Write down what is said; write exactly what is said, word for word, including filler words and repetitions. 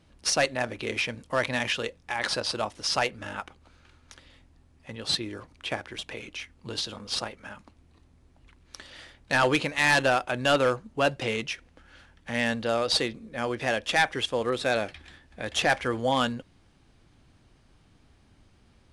site navigation, or I can actually access it off the site map, and you'll see your chapters page listed on the site map. Now we can add uh, another web page, and uh, let's see, now we've had a chapters folder. Let's add a, a chapter one.